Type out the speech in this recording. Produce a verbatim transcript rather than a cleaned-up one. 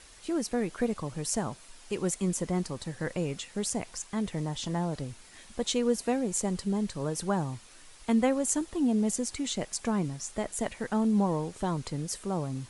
She was very critical herself. It was incidental to her age, her sex, and her nationality, but she was very sentimental as well, and there was something in Missus Touchette's dryness that set her own moral fountains flowing.